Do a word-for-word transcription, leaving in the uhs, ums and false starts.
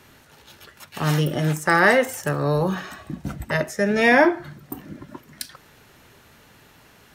on the inside. So that's in there.